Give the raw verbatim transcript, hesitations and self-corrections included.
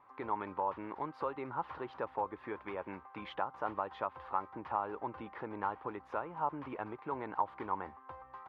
genommen worden und soll dem Haftrichter vorgeführt werden. Die Staatsanwaltschaft Frankenthal und die Kriminalpolizei haben die Ermittlungen aufgenommen.